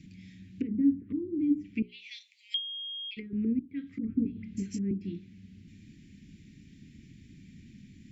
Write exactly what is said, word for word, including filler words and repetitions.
But does all this really help in a meritocratic society?